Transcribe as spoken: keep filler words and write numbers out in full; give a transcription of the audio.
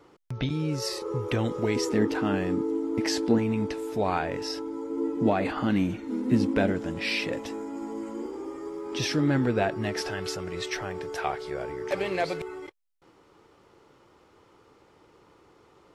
Bees don't waste their time explaining to flies why honey is better than shit. Just remember that next time somebody's trying to talk you out of your dreams.